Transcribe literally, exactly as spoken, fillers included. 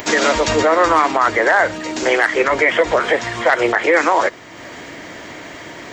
Que nosotros cruzados no vamos a quedar. Me imagino que eso, pues, o sea, me imagino no.